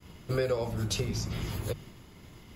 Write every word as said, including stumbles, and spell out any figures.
middle of your teeth.